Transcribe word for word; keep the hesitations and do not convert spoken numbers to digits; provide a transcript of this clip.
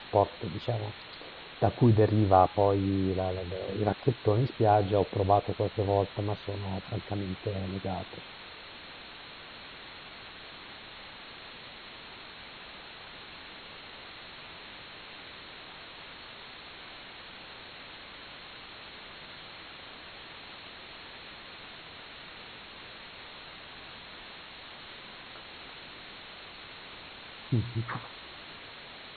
sport, diciamo, da cui deriva poi la- la- la- i racchettoni in spiaggia. Ho provato qualche volta, ma sono francamente negato.